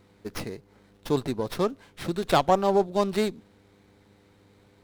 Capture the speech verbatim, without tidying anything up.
চলতি বছর শুধু চাঁপানবাবগঞ্জেই